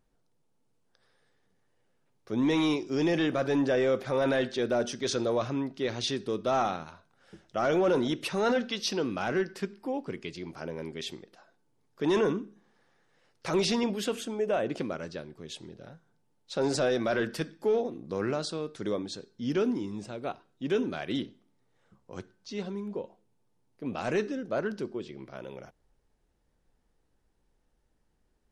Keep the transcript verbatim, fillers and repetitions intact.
분명히 은혜를 받은 자여 평안할지어다 주께서 너와 함께 하시도다. 라고는 이 평안을 끼치는 말을 듣고 그렇게 지금 반응한 것입니다. 그녀는 당신이 무섭습니다. 이렇게 말하지 않고 있습니다. 천사의 말을 듣고 놀라서 두려워하면서 이런 인사가, 이런 말이 어찌함인고? 그 말을, 말을 듣고 지금 반응을 합니다.